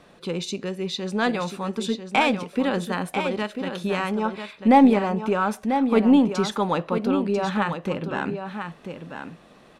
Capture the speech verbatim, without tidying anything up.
is igaz, és ez nagyon fontos, hogy egy piros zászló vagy redflag hiánya nem jelenti azt, hogy nincs is komoly patológia a háttérben.